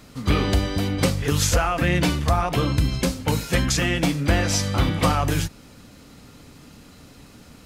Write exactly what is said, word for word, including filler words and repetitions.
Blue, he'll solve any problem or fix any mess. I'm Father's